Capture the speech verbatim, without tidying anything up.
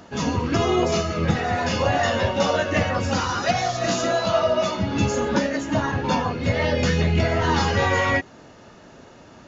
Tu luz me vuelve todo entero, sabes que yo supe estar con él y te quedaré.